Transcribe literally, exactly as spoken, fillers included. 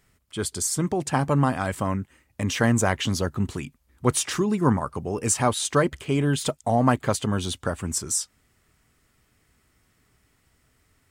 Just a simple tap on my iPhone, and transactions are complete. What's truly remarkable is how Stripe caters to all my customers' preferences.